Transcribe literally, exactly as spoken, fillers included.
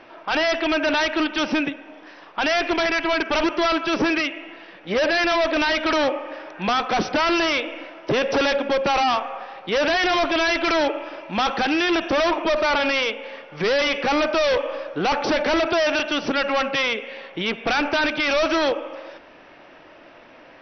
అనేక మంది నాయకులు చూసింది, అనేకమైనటువంటి ప్రభుత్వాలు చూసింది. ఏదైనా ఒక నాయకుడు మా కష్టాల్ని తీర్చలేకపోతారా, ఏదైనా ఒక నాయకుడు మా కన్నీళ్లు తొలగిపోతారని వేయి కళ్ళతో లక్ష కళ్ళతో ఎదురు చూస్తున్నటువంటి ఈ ప్రాంతానికి ఈరోజు